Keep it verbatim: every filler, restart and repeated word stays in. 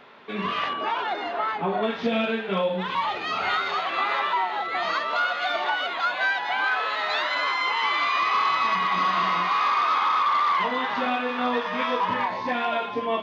I want y'all to know I want y'all to know, give a big shout out to my